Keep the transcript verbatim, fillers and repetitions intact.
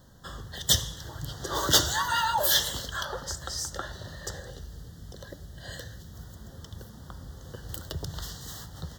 What are you talking about? Oh, it's the stuff I'm doing.